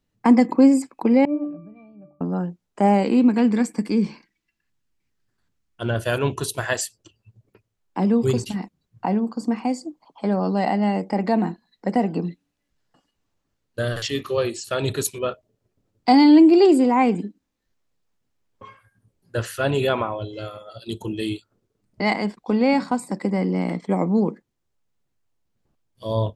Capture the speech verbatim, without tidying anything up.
عندك كويز في الكلية، ربنا يعينك والله. انت ايه مجال دراستك ايه؟ انا في علوم قسم حاسب. علوم وانتي؟ قسم علوم قسم حاسب، حلو والله. انا ترجمة، بترجم. ده شيء كويس. في انهي قسم بقى؟ انا الانجليزي العادي. ده في انهي جامعه ولا انهي كليه؟ لا، في كلية خاصة كده ل- في العبور. اه.